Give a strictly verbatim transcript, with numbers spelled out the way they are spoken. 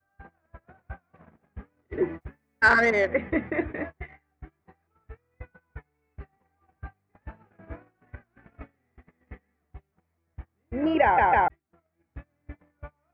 A ver. Mira.